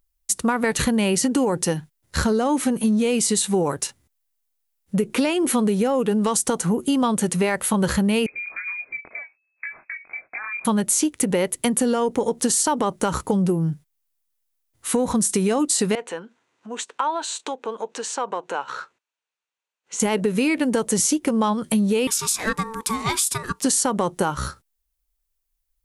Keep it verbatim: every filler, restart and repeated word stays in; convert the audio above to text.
maar werd genezen door te geloven in Jezus' woord. De claim van de Joden was dat hoe iemand het werk van de genezing van het ziektebed en te lopen op de Sabbatdag kon doen. Volgens de Joodse wetten moest alles stoppen op de Sabbatdag. Zij beweerden dat de zieke man en Jezus hadden moeten rusten op de Sabbatdag.